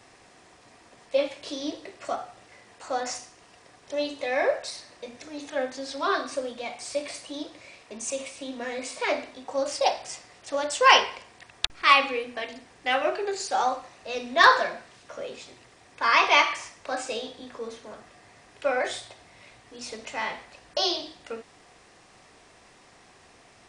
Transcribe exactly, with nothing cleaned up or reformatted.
fifteen plus three thirds, and three thirds is one, so we get sixteen, and sixteen minus ten equals six. So it's right. Hi everybody, now we're going to solve another equation. five x plus eight equals one. First, we subtract eight from